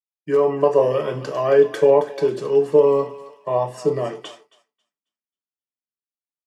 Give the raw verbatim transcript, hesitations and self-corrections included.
Your mother and I talked it over half the night.